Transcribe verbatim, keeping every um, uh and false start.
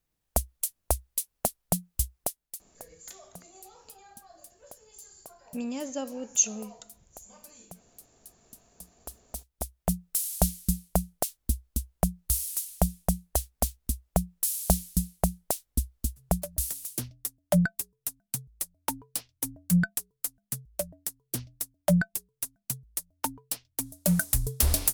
меня зовут джой